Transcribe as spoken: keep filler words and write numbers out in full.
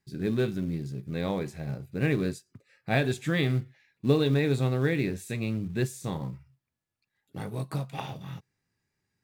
So they live the music, and they always have. But anyways, I had this dream. Lily Mae was on the radio singing this song. And I woke up, oh, wow.